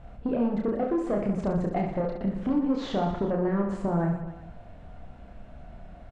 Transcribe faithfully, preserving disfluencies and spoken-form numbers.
He aimed with every circumstance of effort and flew his shaft with a loud sigh.